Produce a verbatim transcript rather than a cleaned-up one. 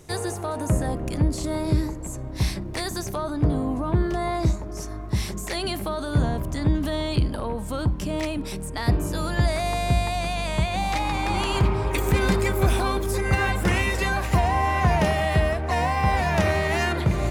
This is for the second chance. This is for the new romance. Singing for the left in vain. Overcame, it's not too late. If you're looking for hope tonight,